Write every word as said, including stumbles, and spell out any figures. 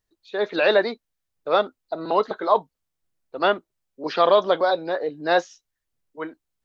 شايف العيله دي؟ تمام، اما موت لك الاب، تمام، وشرد لك بقى النا- الناس،